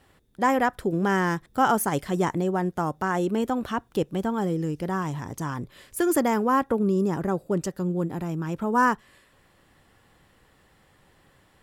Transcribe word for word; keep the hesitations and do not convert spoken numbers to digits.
ได้รับถุงมาก็เอาใส่ขยะในวันต่อไปไม่ต้องพับเก็บไม่ต้องอะไรเลยก็ได้ค่ะอาจารย์ซึ่งแสดงว่าตรงนี้เนี่ยเราควรจะกังวลอะไรไหมเพราะว่า